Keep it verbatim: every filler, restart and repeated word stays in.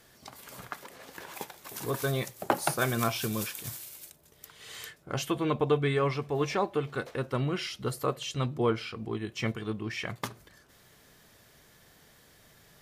Вот они, сами наши мышки. Что-то наподобие я уже получал, только эта мышь достаточно больше будет, чем предыдущая.